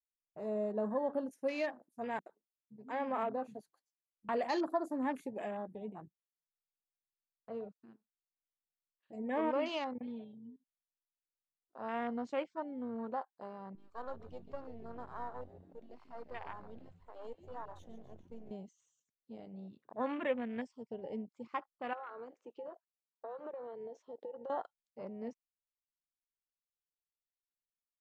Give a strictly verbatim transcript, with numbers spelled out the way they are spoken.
آآ لو هو غلط فيّا فأنا أنا ما أقدرش أسكت، على الأقل خالص أنا هامشي بقى بعيد عنه. أيوه فعلًا. إنما والله يعني أنا شايفة إنه لأ، يعني غلط جدًا إن أنا أقعد كل حاجة أعملها في حياتي علشان أرضي الناس، يعني عمر ما الناس هترضى، أنتِ حتى لو عملتِ كده عمر ما الناس هترضى، الناس